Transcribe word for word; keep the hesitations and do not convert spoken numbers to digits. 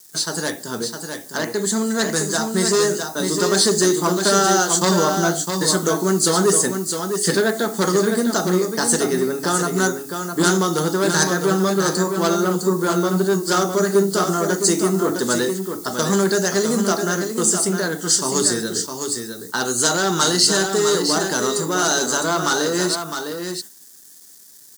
সাথে রাখতে হবে। আরেকটা বিষয় মনে রাখবেন যে আপনি যে দূতাবাসের যে ফর্মটা সহ আপনার যেসব ডকুমেন্ট জমা দিচ্ছেন সেটার একটা ফটোকপি কিন্তু আপনি কাছে রেখে দিবেন, কারণ আপনার বিমানবন্দর হতে পারে ঢাকা বিমানবন্দর অথবা কুয়ালালামপুর বিমানবন্দরে যাওয়ার পরে কিন্তু আপনার ওটা চেক ইন করতে পারে, তখন ওইটা দেখালে কিন্তু আপনার প্রসেসিংটা আরেকটু সহজ হয়ে যাবে সহজ হয়ে যাবে আর যারা মালয়েশিয়াতে ওয়ার্কার অথবা যারা মালয়েশিয়া